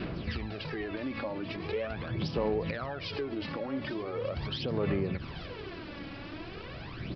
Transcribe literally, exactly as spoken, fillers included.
in the history of any college in Canada. So are students going to a, a facility and